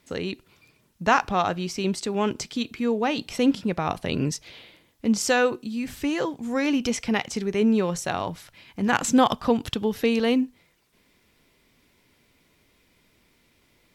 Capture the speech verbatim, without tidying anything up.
sleep, that part of you seems to want to keep you awake thinking about things. And so you feel really disconnected within yourself, and that's not a comfortable feeling.